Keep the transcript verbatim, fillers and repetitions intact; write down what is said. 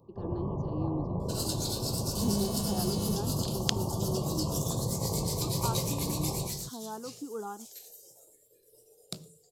करना ही चाहिए मुझे। ख्यालों की उड़ान